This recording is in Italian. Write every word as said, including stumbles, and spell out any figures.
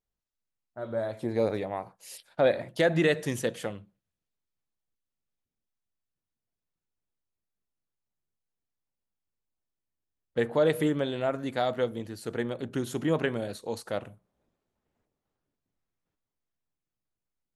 Vabbè, chiuso la chiamata. Vabbè, chi ha diretto Inception? Per quale film Leonardo DiCaprio ha vinto il suo, premio- il, il suo primo premio Oscar?